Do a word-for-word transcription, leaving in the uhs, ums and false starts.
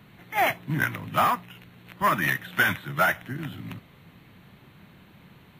Yeah, no doubt. For the expensive actors and